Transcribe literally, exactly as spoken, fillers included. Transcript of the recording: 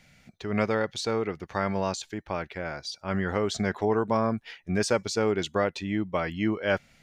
to another episode of the Primalosophy Podcast. I'm your host, Nick Holderbaum, and this episode is brought to you by U F